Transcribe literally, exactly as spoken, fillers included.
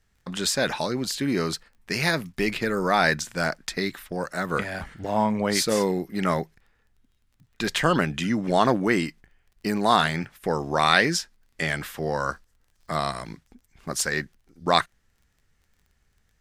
I've just said, Hollywood studios, they have big hitter rides that take forever. Yeah, long waits. So, you know, determine, do you want to wait in line for Rise and for, um, let's say, Rock